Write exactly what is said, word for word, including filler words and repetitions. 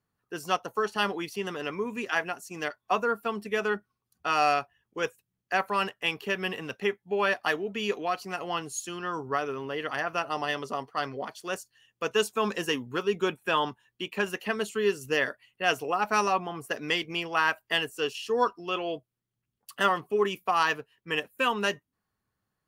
This is not the first time we've seen them in a movie. I've not seen their other film together uh, with Efron and Kidman in The Paperboy. I will be watching that one sooner rather than later. I have that on my Amazon Prime watch list. But this film is a really good film because the chemistry is there. It has laugh out loud moments that made me laugh. And it's a short little hour and forty-five minute film that